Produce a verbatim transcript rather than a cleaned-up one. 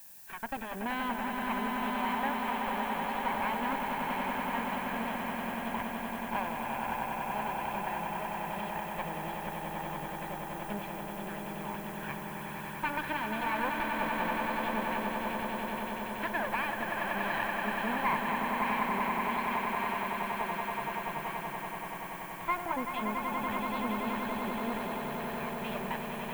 ค่ะก็จะเดินหน้านะคะทางนี้เริ่มใช้ส่วนผสมที่แบบว่านอกจากแบบเอ่อให้มันเป็นแบบเป็นมีความชุ่มชุ่มชื้นนิดหน่อยก่อนนะคะฟังมาขนาดนี้แล้วรู้สึกสนุกใช่ไหมคะถ้าเกิดว่าสมมติเนี่ยนี่แหละข้อมูลจริงที่เราใช้ในนี้คือ